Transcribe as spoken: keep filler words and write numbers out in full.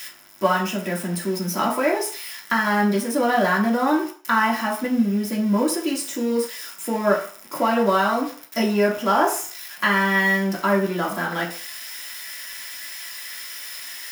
bunch of different tools and softwares. And this is what I landed on. I have been using most of these tools for quite a while, a year plus, and I really love them. Like,